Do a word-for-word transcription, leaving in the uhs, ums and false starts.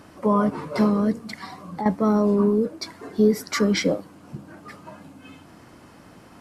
Both thought about his treasure.